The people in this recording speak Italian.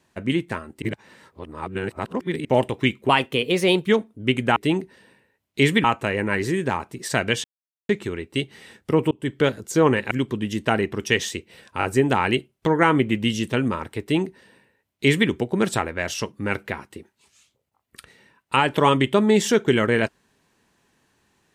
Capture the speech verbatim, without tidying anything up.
abilitanti. Porto qui qualche esempio: big data e sviluppata e analisi di dati, cyber security, prototipazione e sviluppo digitale dei processi aziendali, programmi di digital marketing e sviluppo commerciale verso mercati. Altro ambito ammesso è quello relativo